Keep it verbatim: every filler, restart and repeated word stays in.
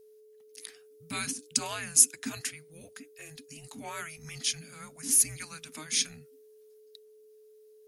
Both Dyer's A Country Walk and The Inquiry mention her with singular devotion.